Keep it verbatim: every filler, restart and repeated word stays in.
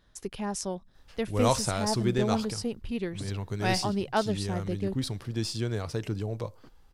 Ou alors ça a sauvé des marques, hein. mais j'en connais ouais. aussi, qui, euh, mais du coup ils sont plus décisionnaires, ça ils te le diront pas.